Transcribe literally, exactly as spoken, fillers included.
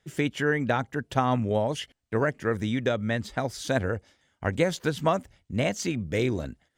featuring Doctor Tom Walsh, director of the U W Men's Health Center. Our guest this month, Nancy Bailyn.